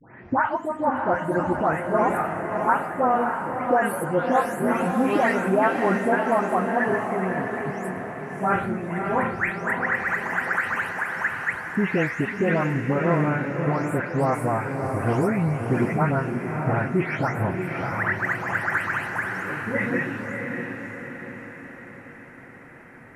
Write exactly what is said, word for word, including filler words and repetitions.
Na oczach drodzy Państwo, aktor ten rzeczowny dzisiaj jako rzeczą Panego Dzisiaj przedstawia rolę Władysława Żołyni, czyli pana Franciszka Kowska.